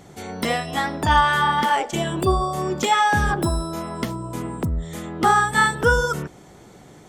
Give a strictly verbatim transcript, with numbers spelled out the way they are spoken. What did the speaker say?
dengan tak jemu-jemu mengangguk